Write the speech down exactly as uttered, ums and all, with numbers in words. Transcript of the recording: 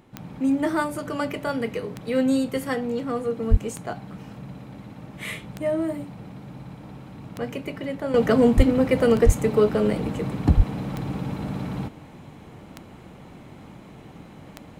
みんな反則負けたんだけどよにんいてさんにん反則負けしたやばい。負けてくれたのか本当に負けたのかちょっとよくわかんないんだけど。